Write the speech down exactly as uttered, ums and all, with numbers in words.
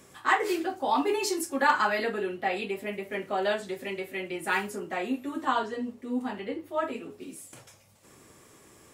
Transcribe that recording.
And దీంట్లో combinations కూడా available ఉంటాయి. Different different colours, different different designs ఉంటాయి. Two thousand two hundred and forty rupees.